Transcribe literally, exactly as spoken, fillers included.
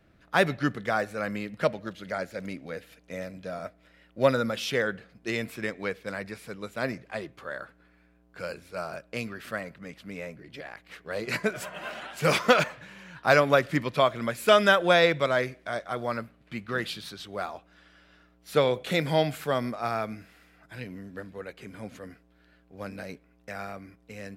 I have a group of guys that I meet, a couple groups of guys I meet with, and uh, one of them I shared the incident with, and I just said, listen, I need, I need prayer, because uh, angry Frank makes me angry Jack, right? So I don't like people talking to my son that way, but I, I, I want to be gracious as well. So came home from, um, I don't even remember what I came home from one night, um, and